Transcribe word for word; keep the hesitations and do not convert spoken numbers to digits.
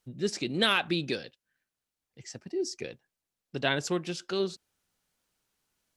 This could not be good. Except it is good. The dinosaur just goes